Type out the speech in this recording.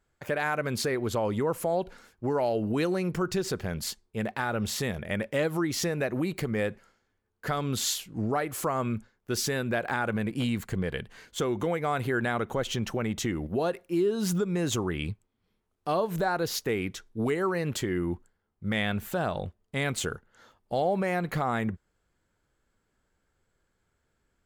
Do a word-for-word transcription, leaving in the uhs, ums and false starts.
at Adam and say it was all your fault. We're all willing participants in Adam's sin. And every sin that we commit comes right from the sin that Adam and Eve committed. So going on here now to question twenty-two. What is the misery of that estate whereinto man fell? Answer. All mankind